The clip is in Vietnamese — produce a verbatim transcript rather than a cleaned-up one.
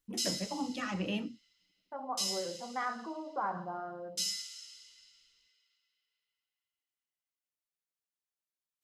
nhất định phải có con trai vậy em? Sao mọi người ở trong Nam cứ toàn uh,